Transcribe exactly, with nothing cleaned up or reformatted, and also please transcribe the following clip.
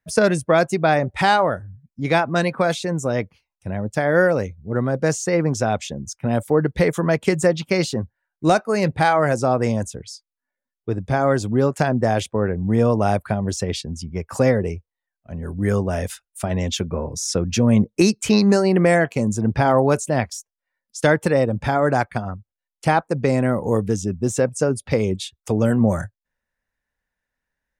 Episode is brought to you by Empower. You got money questions like, can I retire early? What are my best savings options? Can I afford to pay for my kids' education? Luckily, Empower has all the answers. With Empower's real-time dashboard and real live conversations, you get clarity on your real-life financial goals. So join eighteen million Americans and Empower what's next. Start today at empower dot com. Tap the banner or visit this episode's page to learn more.